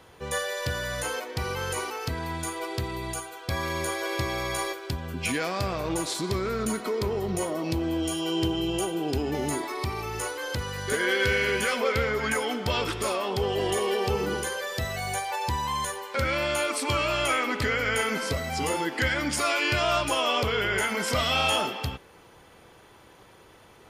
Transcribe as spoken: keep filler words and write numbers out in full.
Đalo svenko romano Teja levljom bahtalo E cvenkenca, cvenkenca ja marenca